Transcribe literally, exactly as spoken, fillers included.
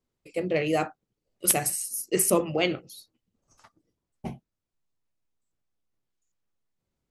que en realidad, o sea, son buenos.